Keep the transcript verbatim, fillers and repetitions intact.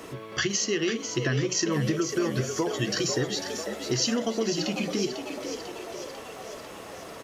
Pris serré est un excellent développeur de force du triceps et si l'on rencontre des difficultés